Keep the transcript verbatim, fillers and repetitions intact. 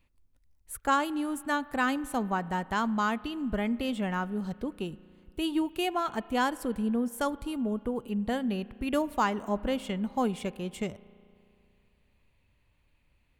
Sky ન્યૂઝના crime સંવાદદાતા Martin બ્રન્ટે જણાવ્યુંં હતું કે તે યુકેમાં અત્યાર સુધીનું સૌથી મોટું ઇન્ટરનેટ પીડોફાઇલ ઓપરેશન હોઈ શકે છે.